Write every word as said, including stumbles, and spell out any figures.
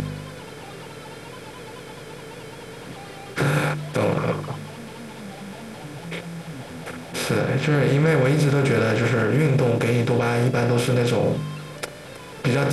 懂了。是的，就是因为我一直都觉得，就是运动给你多巴胺，一般都是那种比较